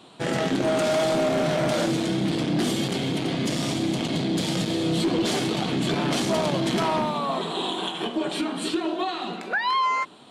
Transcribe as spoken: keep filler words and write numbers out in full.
Почему все